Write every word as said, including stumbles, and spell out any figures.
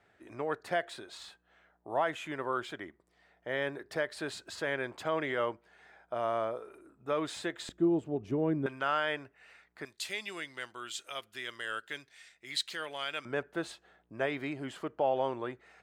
North Texas, Rice University, and Texas San Antonio. Uh, those six schools will join the nine continuing members of the American. East Carolina, Memphis, Navy, who's football only,